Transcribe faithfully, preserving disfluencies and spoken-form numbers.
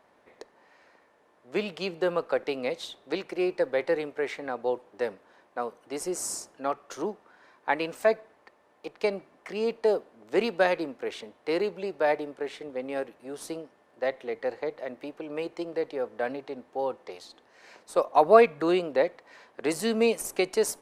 will give them a cutting edge, will create a better impression about them. Now, this is not true, and in fact, it can create a very bad impression, terribly bad impression when you are using that letterhead, and people may think that you have done it in poor taste. So, avoid doing that. Resume sketches